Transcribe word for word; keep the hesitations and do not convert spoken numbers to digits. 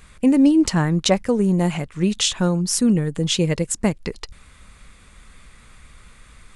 In the meantime, Jacqueline had reached home sooner than she had expected.